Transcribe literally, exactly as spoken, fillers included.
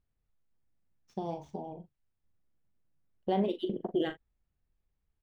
ใช่ใช่แล้วในอีกทีละ